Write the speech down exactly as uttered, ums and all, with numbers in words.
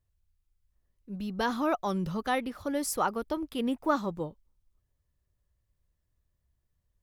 বিবাহৰ অন্ধকাৰ দিশলৈ স্বাগতম কেনেকুৱা হ'ব?